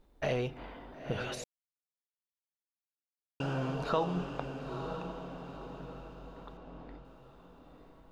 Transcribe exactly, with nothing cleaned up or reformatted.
Ê, không